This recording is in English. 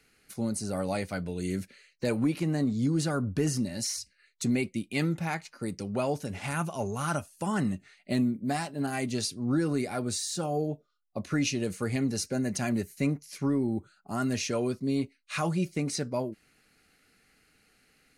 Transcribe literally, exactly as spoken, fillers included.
influences our life, I believe, that we can then use our business to make the impact, create the wealth, and have a lot of fun. And Matt and I just really, I was so appreciative for him to spend the time to think through on the show with me how he thinks about